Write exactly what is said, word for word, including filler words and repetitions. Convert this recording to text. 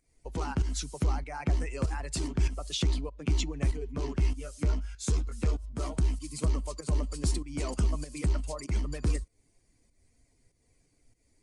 Fly, super fly guy, got the ill attitude. About to shake you up and get you in that good mood. Yup, yup, super dope, bro. Get these motherfuckers all up in the studio, or maybe at the party, or maybe at